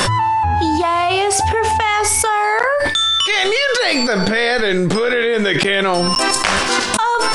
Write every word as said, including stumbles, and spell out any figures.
Yes, Professor? Can you take the pet and put it in the kennel? Of